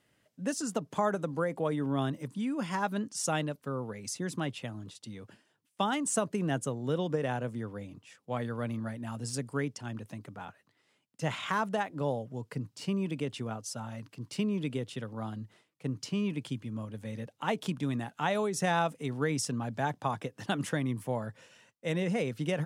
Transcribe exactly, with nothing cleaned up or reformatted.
This is the part of the break while you run. If you haven't signed up for a race, here's my challenge to you. Find something that's a little bit out of your range while you're running right now. This is a great time to think about it. To have that goal will continue to get you outside, continue to get you to run, continue to keep you motivated. I keep doing that. I always have a race in my back pocket that I'm training for. And it, hey, if you get